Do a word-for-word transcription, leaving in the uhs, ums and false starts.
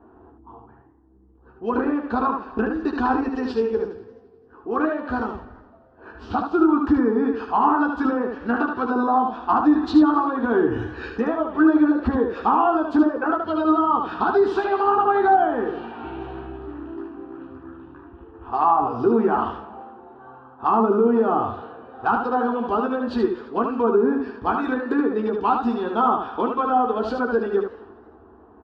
ஒரே கரம் ரெண்டு காரியத்தை செய்கிறது. ஒரே கரம் சத்துருவுக்கு ஆழத்திலே நடப்பதெல்லாம் அதிர்ச்சியானவைகள், தேவ பிள்ளைகளுக்கு ஆழத்திலே நடப்பதெல்லாம் அதிசயமானவைகள். ஹalleluya ஹalleluya. யாத்திராகமம் பதினஞ்சு ஒன்பது பனிரெண்டு நீங்க பாத்தீங்கன்னா ஒன்பதாவது வசனத்தை நீங்க